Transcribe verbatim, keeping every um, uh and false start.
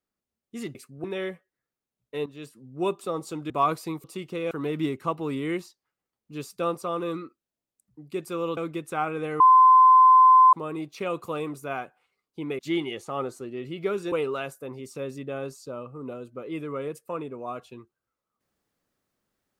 He's a win there and just whoops on some dude boxing for T K O for maybe a couple of years. Just stunts on him, gets a little, gets out of there. Money. Chael claims that he makes genius, honestly, dude. He goes in way less than he says he does, so who knows. But either way, it's funny to watch. And